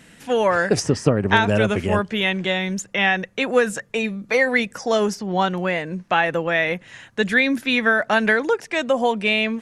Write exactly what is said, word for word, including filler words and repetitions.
four. I'm so sorry to bring that up again. After the four p.m. games, and it was a very close one win, by the way. The Dream Fever under looked good the whole game.